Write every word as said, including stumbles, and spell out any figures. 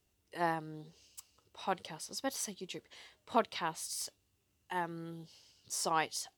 um, podcasts. I was about to say YouTube podcasts um, site